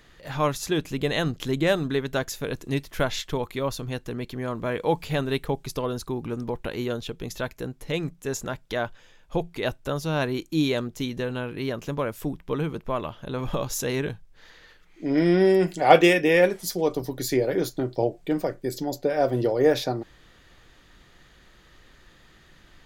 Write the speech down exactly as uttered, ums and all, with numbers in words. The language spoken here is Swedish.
har slutligen äntligen blivit dags för ett nytt Trash Talk. Jag som heter Micke Mjörnberg och Henrik Hockeystaden Skoglund borta i Jönköpingstrakten tänkte snacka Hockeyettan så här i E M-tider när det egentligen bara är fotboll i huvudet på alla. Eller vad säger du? Mm, ja, det, det är lite svårt att fokusera just nu på hockeyn faktiskt. Det måste även jag erkänna.